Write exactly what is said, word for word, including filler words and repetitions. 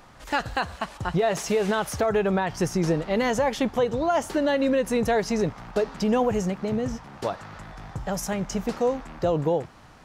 Yes, he has not started a match this season and has actually played less than ninety minutes the entire season. But do you know what his nickname is? What? El Cientifico del Gol.